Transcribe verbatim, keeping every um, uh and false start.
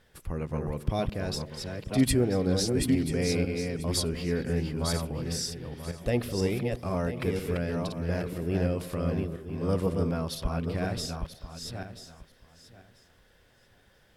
Part of our world podcast. Due to an illness that you may also hear in my voice, thankfully, our good friend Matt Molino from Love of the Mouse podcast